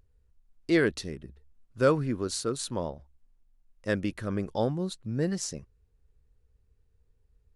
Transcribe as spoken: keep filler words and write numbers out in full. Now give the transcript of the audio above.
irritated, though he was so small, and becoming almost menacing.